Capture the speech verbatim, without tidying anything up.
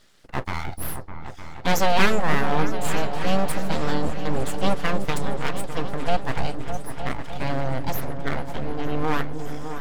As a young girl, she came to Finland, I mean, she came from Finland, actually came from Viipuri, apparently it's not a Finland anymore.